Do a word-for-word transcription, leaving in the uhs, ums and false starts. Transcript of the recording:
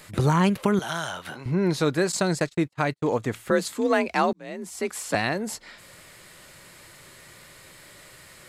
Blind for Love. Mm-hmm. So this song is actually the title of their first full-length album, Sixth Sense.